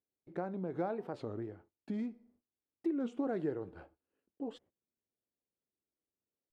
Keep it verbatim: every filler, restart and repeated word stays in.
κάνει μεγάλη φασαρία. Τι, τι λες τώρα, γέροντα? Πώς